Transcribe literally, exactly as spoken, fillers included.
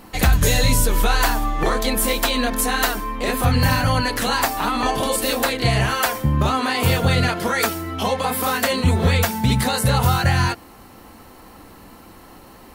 I barely survive, working, taking up time. If I'm not on the clock, I'ma post it with that arm. Bow my head when I pray, hope I find a new way, because the harder I